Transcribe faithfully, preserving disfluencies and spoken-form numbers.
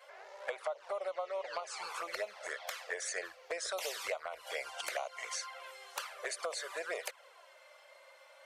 El factor de valor más influyente es el peso del diamante en quilates. Esto se debe